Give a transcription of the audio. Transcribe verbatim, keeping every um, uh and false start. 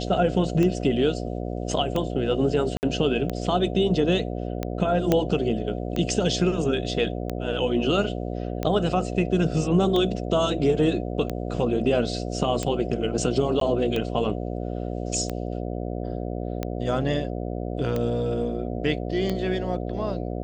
İşte Alphonse Davies geliyor. Alphonse muydu? Adınızı yanlış söylemiş olabilirim. Sağ bek deyince de Kyle Walker geliyor. İkisi aşırı hızlı şey, e, oyuncular. Ama defans yetenekleri hızından dolayı bir tık daha geri kalıyor diğer sağ sol beklere göre. Mesela Jordi Alba'ya göre falan. Yani ee, bekleyince benim aklıma